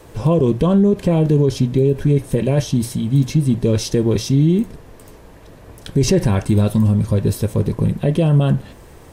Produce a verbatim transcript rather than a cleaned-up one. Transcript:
ها رو دانلود کرده باشید یا توی فلشی سی دی چیزی داشته باشید، به چه ترتیب از اونها میخواید استفاده کنید. اگر من